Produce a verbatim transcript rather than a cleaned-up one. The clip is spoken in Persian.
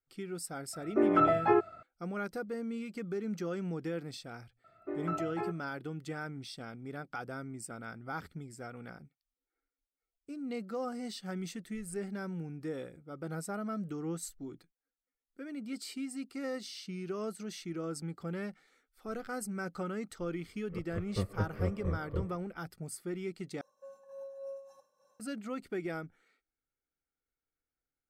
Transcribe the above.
کیر رو سرسری میبینه و مرتب بهم میگه که بریم جای مدرن شهر، بریم جایی که مردم جمع میشن، میرن قدم میزنن، وقت میگذرونن. این نگاهش همیشه توی ذهنم مونده و به نظرم هم درست بود. ببینید یه چیزی که شیراز رو شیراز میکنه فارغ از مکانهای تاریخی و دیدنیش فرهنگ مردم و اون اتمسفریه که جا... بذار دروک بگم،